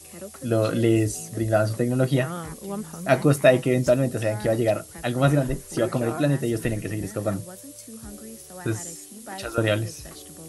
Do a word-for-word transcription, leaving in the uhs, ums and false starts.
lo, les brindaban su tecnología a costa de que eventualmente sabían que iba a llegar algo más grande, se iba a comer el planeta y ellos tenían que seguir escapando. Entonces, muchas variables.